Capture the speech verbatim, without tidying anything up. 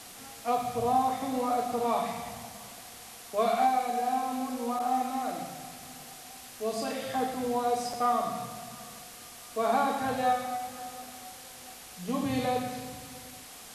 أفراح وأتراح، وآلام وآمال، وصحة وأسقام. وهكذا جبلت